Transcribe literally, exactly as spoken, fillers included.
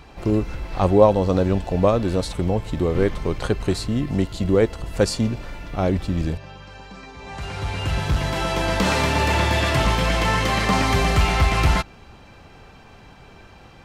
On peut avoir dans un avion de combat des instruments qui doivent être très précis, mais qui doivent être faciles à utiliser.